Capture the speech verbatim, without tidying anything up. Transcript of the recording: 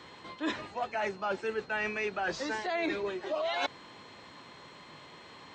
Fuck Icebox, everything made by Shane.